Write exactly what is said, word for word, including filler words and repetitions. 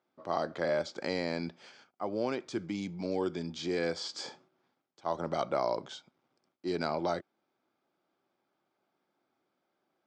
podcast, and I want it to be more than just talking about dogs. You know, like